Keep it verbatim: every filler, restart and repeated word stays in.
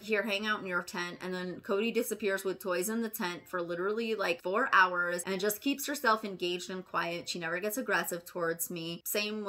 here, hang out in your tent. And then Cody disappears with toys in the tent for literally like four hours and just keeps herself engaged and quiet. She never gets aggressive towards me. Same